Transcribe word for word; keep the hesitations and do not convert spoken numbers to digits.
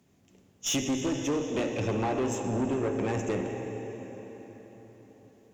She people joked that her mothers wouldn't recognize them.